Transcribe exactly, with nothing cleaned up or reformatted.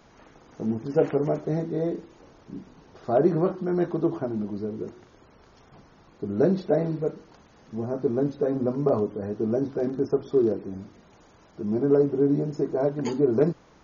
तो मुफ्ती साहब फरमाते हैं कि फारिग वक्त में मैं कुतुब खाने में गुजर गया, तो लंच टाइम पर, वहां तो लंच टाइम लंबा होता है, तो लंच टाइम पे सब सो जाते हैं, तो मैंने लाइब्रेरियन से कहा कि मुझे लंच